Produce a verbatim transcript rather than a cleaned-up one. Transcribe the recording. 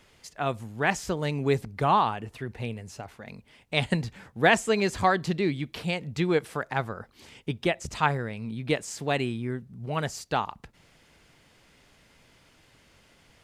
of wrestling with God through pain and suffering. And wrestling is hard to do. You can't do it forever. It gets tiring. You get sweaty. You want to stop.